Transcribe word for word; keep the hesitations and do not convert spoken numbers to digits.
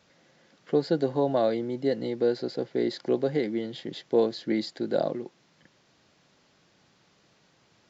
closer to home our immediate neighbours also face global headwinds which pose risks to the outlook